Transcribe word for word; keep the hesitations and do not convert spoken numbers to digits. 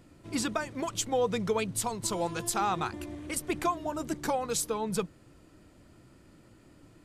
is about much more than going tonto on the tarmac. It's become one of the cornerstones of